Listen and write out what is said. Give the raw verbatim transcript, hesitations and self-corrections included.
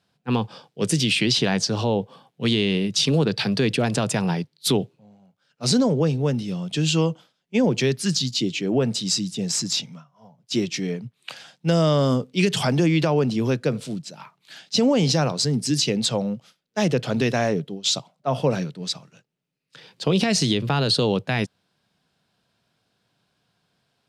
那么我自己学起来之后，我也请我的团队就按照这样来做。哦、老师，那我问一个问题哦，就是说，因为我觉得自己解决问题是一件事情嘛，哦，解决，那一个团队遇到问题会更复杂。先问一下老师，你之前从带的团队大概有多少，到后来有多少人？从一开始研发的时候，我带